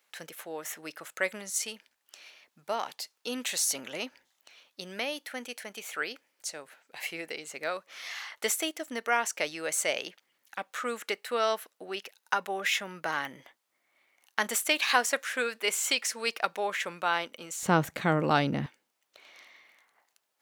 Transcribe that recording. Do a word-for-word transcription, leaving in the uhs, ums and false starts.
twenty-fourth week of pregnancy. But interestingly, in May twenty twenty-three, so a few days ago, the state of Nebraska, U S A, approved the twelve-week abortion ban. And the State House approved the six-week abortion ban in South Carolina.